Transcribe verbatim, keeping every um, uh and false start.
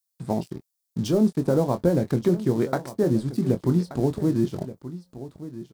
venger. John fait alors appel à quelqu'un qui aurait accès à des outils de la police pour retrouver des gens.